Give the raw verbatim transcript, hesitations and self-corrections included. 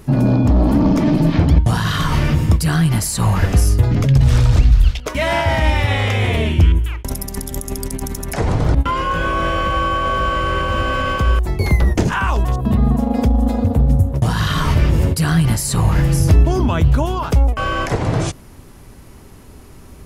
Wow, dinosaurs. Yay! Ouch! Wow, dinosaurs. Oh my God!